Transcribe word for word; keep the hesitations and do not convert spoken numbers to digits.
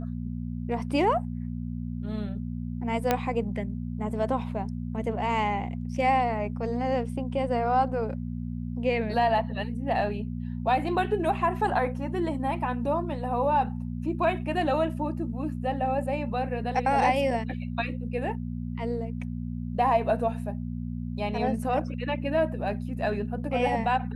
رحتيها؟ امم انا عايزه اروحها جدا، انها هتبقى تحفه وهتبقى فيها كلنا لابسين كده زي بعض و- جامد. لا لا، تبقى لذيذة قوي. وعايزين برضو نروح، عارفة الاركيد اللي هناك عندهم اللي هو في بارت كده اللي هو الفوتو بوث ده، اللي هو زي بره ده اللي اه بيطلعك سوبر ايوه ماركت وكده. قالك. ده هيبقى تحفة. يعني خلاص ونتصور ماشي. كلنا كده، وتبقى كيوت قوي، ونحط كل واحد ايوه بقى